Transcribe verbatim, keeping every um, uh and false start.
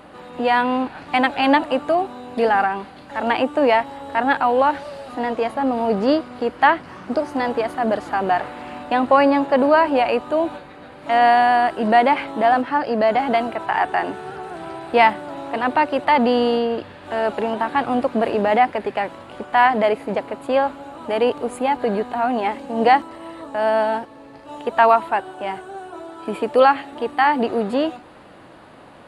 yang enak-enak itu dilarang. Karena itu ya, karena Allah senantiasa menguji kita untuk senantiasa bersabar. Yang poin yang kedua yaitu e, ibadah dalam hal ibadah dan ketaatan. Ya, kenapa kita diperintahkan untuk beribadah ketika kita dari sejak kecil, dari usia tujuh tahun ya, hingga e, kita wafat ya. Disitulah kita diuji